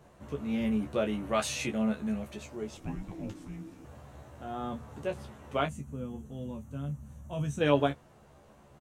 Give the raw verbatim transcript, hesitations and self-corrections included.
putting the anti-bloody rust shit on it, and then I've just re-sprayed the whole thing. Um, but that's basically all, all I've done. Obviously I'll whack